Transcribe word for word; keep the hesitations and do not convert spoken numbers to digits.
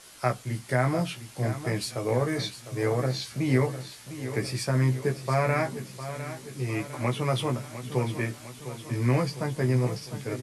aplicamos compensadores de horas frío precisamente para, eh, como es una zona donde no están cayendo las temperaturas.